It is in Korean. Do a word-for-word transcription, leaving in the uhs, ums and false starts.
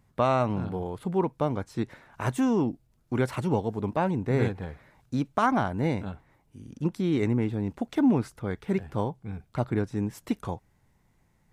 붕어빵, 네. 뭐 소보로빵 같이 아주 우리가 자주 먹어보던 빵인데 네, 네. 이 빵 안에 네. 이 인기 애니메이션인 포켓몬스터의 캐릭터가 네. 음. 그려진 스티커